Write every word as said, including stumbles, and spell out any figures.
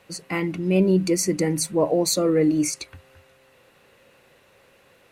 And many dissidents were also released.